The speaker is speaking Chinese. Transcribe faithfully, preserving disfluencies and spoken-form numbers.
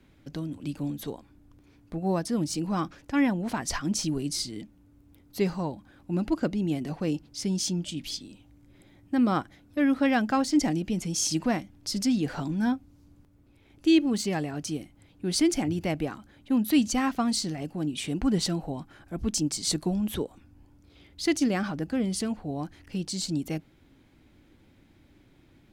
都努力工作。不过这种情况当然无法长期维持，最后我们不可避免的会身心俱疲。那么要如何让高生产力变成习惯，持之以恒呢？第一步是要了解，有生产力代表用最佳方式来过你全部的生活，而不仅只是工作。设计良好的个人生活可以支持你在